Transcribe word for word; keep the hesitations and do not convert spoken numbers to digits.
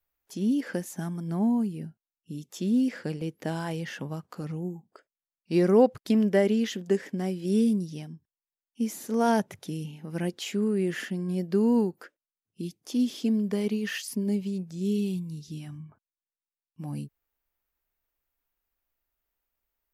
Тихо со мною и тихо летаешь вокруг, и робким даришь вдохновеньем, и сладкий врачуешь недуг, и тихим даришь сновиденьем. Мой